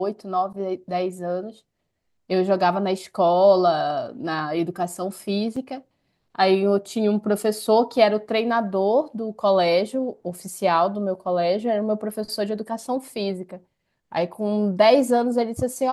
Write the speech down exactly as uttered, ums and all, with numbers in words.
oito, nove, dez anos. Eu jogava na escola, na educação física. Aí eu tinha um professor que era o treinador do colégio, oficial do meu colégio, era o meu professor de educação física. Aí com dez anos ele disse assim,